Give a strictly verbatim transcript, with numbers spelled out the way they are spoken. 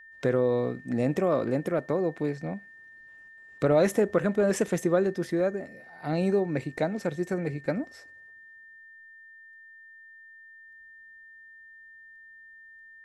pero le entro, le entro a todo, pues, ¿no? Pero a este, por ejemplo, en este festival de tu ciudad, eh, ¿han ido mexicanos, artistas mexicanos?